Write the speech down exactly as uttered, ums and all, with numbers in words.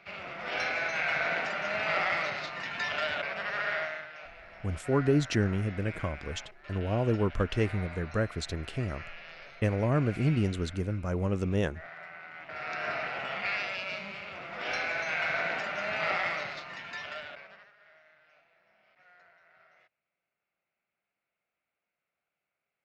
When four days' journey had been accomplished, and while they were partaking of their breakfast in camp, an alarm of Indians was given by one of the men.